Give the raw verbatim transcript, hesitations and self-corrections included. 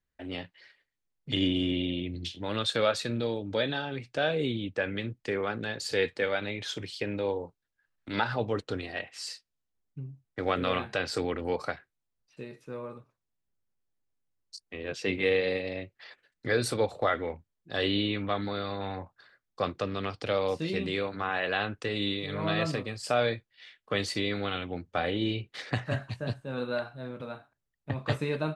España. Y uno se va haciendo buena amistad y también te van a, se te van a ir surgiendo más oportunidades Mm. que Qué cuando uno está buena. en su burbuja. Sí, estoy de acuerdo. Eh, así que eso pues, Joaco. Ahí vamos contando nuestros Sí, objetivos más adelante y ahí en vamos una de esas, quién hablando. sabe, coincidimos en algún país. De verdad, es verdad. Hemos conseguido